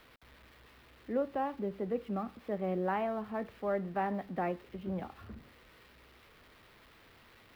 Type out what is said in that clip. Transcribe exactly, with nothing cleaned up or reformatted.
L'auteur de ce document serait Lyle Hartford Van Dyke Junior